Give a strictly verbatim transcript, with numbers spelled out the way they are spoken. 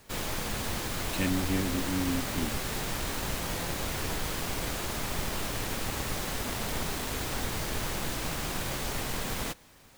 Can you hear the E V P?